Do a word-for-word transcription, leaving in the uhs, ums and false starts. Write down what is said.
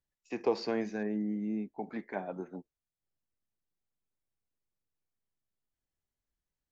situações aí complicadas, né?